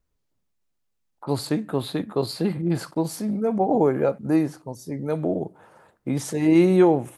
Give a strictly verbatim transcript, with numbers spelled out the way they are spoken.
Consigo, consigo, consigo, isso consigo na boa, já te disse, consigo na boa. Isso aí eu